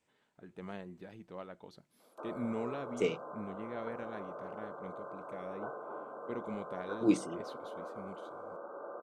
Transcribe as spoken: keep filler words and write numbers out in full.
al tema del jazz y toda la cosa. Que no la vi, Sí. no llegué a ver a la guitarra de pronto aplicada ahí, pero como tal, Uy, sí. eso, eso dice mucho.